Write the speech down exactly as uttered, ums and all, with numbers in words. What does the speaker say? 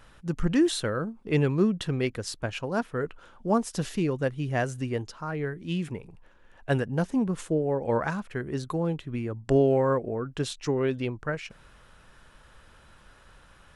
The producer, in a mood to make a special effort, wants to feel that he has the entire evening, and that nothing before or after is going to be a bore or destroy the impression.